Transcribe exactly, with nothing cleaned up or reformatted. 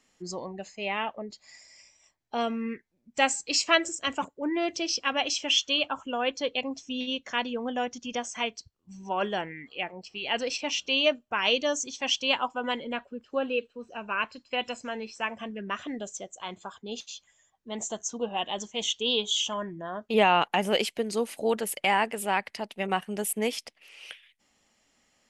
so ungefähr. Und ähm, das, ich fand es einfach unnötig, aber ich verstehe auch Leute irgendwie, gerade junge Leute, die das halt wollen irgendwie. Also ich verstehe beides. Ich verstehe auch, wenn man in einer Kultur lebt, wo es erwartet wird, dass man nicht sagen kann, wir machen das jetzt einfach nicht, wenn es dazugehört. Also verstehe ich schon, ne? Ja, also ich bin so froh, dass er gesagt hat, wir machen das nicht.